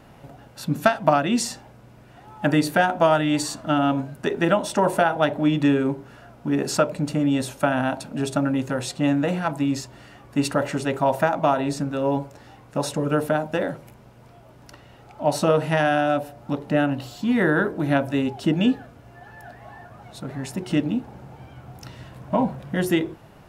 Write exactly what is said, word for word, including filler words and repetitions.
some fat bodies. And these fat bodies, um, they, they don't store fat like we do with subcutaneous fat just underneath our skin. They have these these structures they call fat bodies, and they'll they'll store their fat there. Also have, look down in here, we have the kidney. So here's the kidney. Oh, here's the